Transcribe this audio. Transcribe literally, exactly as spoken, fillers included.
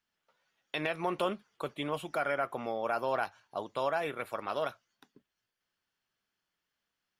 En Edmonton continuó su carrera como oradora, autora y reformadora.